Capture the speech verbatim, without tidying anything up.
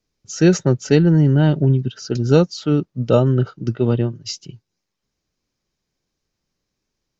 Процесс, нацеленный на универсализацию данных договоренностей.